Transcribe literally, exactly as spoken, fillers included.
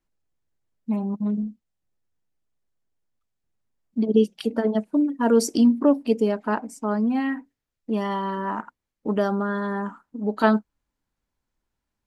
Hmm. Dari kitanya pun harus improve gitu ya Kak. Soalnya ya udah mah bukan